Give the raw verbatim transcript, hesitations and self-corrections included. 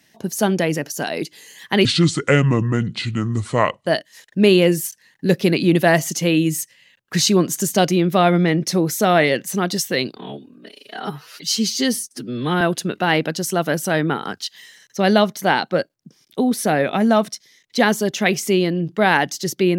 of Sunday's episode. And it's, it's just Emma mentioning the fact that Mia's looking at universities because she wants to study environmental science. And I just think, oh, Mia, she's just my ultimate babe. I just love her so much. So I loved that. But also I loved Jazza, Tracy and Brad just being